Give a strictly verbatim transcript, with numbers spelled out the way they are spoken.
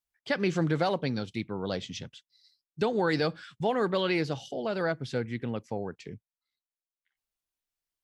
kept me from developing those deeper relationships. Don't worry though. Vulnerability is a whole other episode you can look forward to.